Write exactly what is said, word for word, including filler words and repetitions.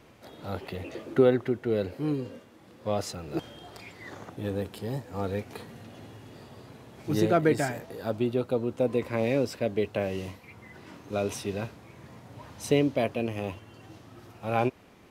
Okay twelve to twelve बहुत शानदार। ये देखिए और एक उसी का बेटा है। अभी जो कबूतर दिखाए हैं उसका बेटा है ये लाल सीरा। सेम पैटर्न है और